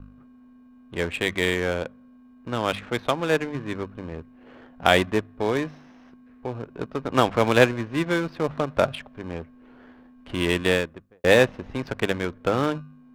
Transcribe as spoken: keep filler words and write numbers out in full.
E aí eu cheguei a... Não, acho que foi só a Mulher Invisível primeiro. Aí depois... Porra, eu tô... Não, foi a Mulher Invisível e o Senhor Fantástico primeiro. Que ele é D P S, assim, só que ele é meio tanque.